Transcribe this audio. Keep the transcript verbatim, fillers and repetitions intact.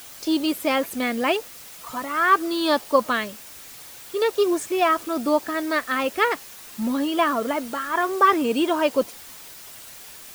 TV सेल्सम्यानलाई खराब नियतको पाएँ किनकि उसले आफ्नो दोकानमा आएका महिलाहरूलाई बारम्बार हेरिरहेको थियो।